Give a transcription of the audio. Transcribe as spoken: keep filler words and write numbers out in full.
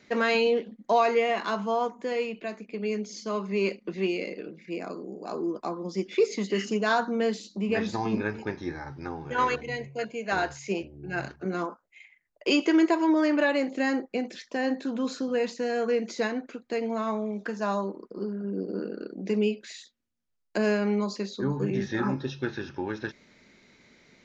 também olha à volta e praticamente só vê, vê, vê alguns edifícios da cidade, mas digamos... Mas não em grande quantidade, não? Não é... em grande quantidade, sim, não. não. E também estava-me a lembrar, entretanto, do Sudoeste Alentejano, porque tenho lá um casal uh, de amigos, uh, não sei se... Eu ouvi dizer muitas coisas boas das...